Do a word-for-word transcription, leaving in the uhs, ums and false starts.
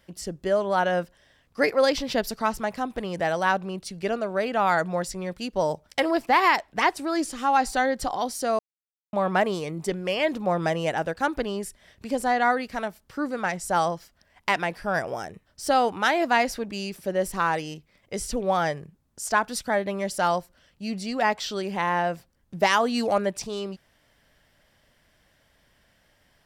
to build a lot of great relationships across my company that allowed me to get on the radar of more senior people. And with that, that's really how I started to also more money and demand more money at other companies, because I had already kind of proven myself at my current one. So my advice would be for this hottie is to, one, stop discrediting yourself. You do actually have value on the team.